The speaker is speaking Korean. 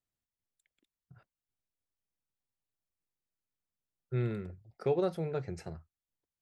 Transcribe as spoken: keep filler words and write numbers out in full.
음, 그거보다 조금 더 괜찮아.